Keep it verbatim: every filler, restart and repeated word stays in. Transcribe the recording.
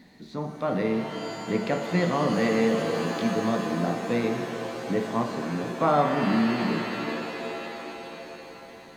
Son palais, les cap fers en l'air, qui demandent la paix, les Français n'ont pas voulu.